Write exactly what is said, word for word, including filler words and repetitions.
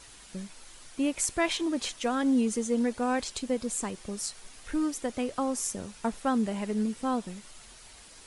The expression which John uses in regard to the disciples proves that they also are from the Heavenly Father.